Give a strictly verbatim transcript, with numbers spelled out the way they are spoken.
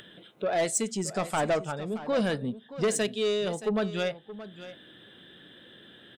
तो ऐसी चीज का फायदा उठाने में कोई हर्ज नहीं। जैसा कि हुकूमत जो है